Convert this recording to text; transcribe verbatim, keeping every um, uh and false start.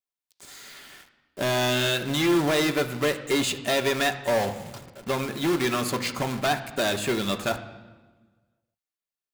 Uh, New Wave of British Heavy Metal. De gjorde ju någon sorts comeback där tjugohundratretton.